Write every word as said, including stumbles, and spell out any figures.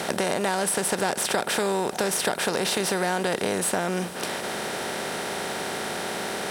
the analysis of that structural, those structural issues around it is um,